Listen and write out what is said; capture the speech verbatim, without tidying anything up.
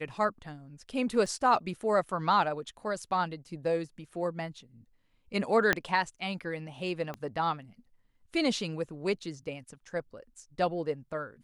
harp tones came to a stop before a fermata which corresponded to those before mentioned, in order to cast anchor in the haven of the dominant, finishing with Witch's Dance of triplets, doubled in thirds.